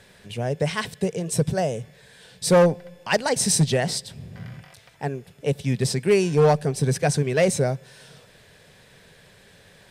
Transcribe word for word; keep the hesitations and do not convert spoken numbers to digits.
right? They have to interplay. So I'd like to suggest, and if you disagree, you're welcome to discuss with me later,